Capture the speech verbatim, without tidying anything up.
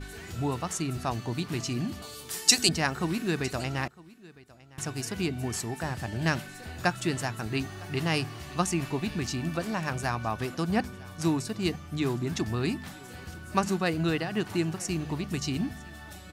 mua vaccine phòng Covid mười chín. Trước tình trạng không ít người bày tỏ e ngại sau khi xuất hiện một số ca phản ứng nặng, các chuyên gia khẳng định đến nay vaccine Covid mười chín vẫn là hàng rào bảo vệ tốt nhất dù xuất hiện nhiều biến chủng mới. Mặc dù vậy, người đã được tiêm vaccine Covid mười chín